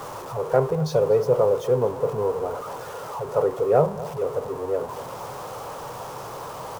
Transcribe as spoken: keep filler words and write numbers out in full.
El càmping serveix de relació amb l'entorn urbà, el territorial i el patrimonial.